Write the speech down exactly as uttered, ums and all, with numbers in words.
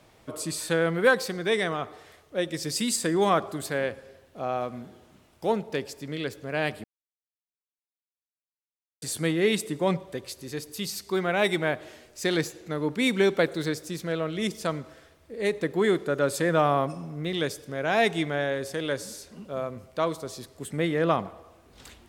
Siis me peaksime tegema väikese sissejuhatuse konteksti, millest me räägime. Siis meie Eesti konteksti, sest siis, kui me räägime sellest nagu piibliõpetusest, siis meil on lihtsam ette kujutada seda, millest me räägime selles taustas, siis, kus meie elame.